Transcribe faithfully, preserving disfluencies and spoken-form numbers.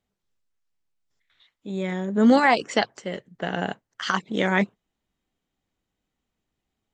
Yeah, the more I accept it, the happier I